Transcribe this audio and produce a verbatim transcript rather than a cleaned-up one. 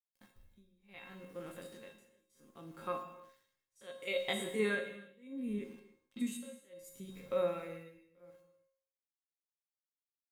i hæren under første verdenskrig, som omkom. Så øh, altså, det er jo en rimelig dyster statistik, og, øh, og